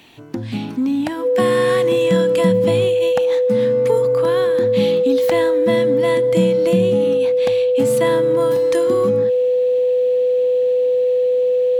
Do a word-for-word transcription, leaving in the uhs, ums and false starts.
Ni au bar, ni au café. Pourquoi il ferme même la télé et sa moto?